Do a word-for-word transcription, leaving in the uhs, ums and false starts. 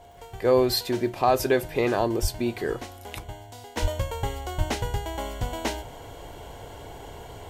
goes to the positive pin on the speaker.